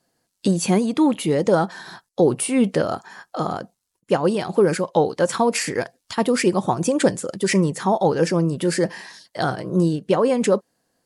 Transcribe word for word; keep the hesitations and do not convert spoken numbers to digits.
以前一度觉得偶剧的呃表演或者说偶的操持，它就是一个黄金准则，就是你操偶的时候，你就是呃你表演者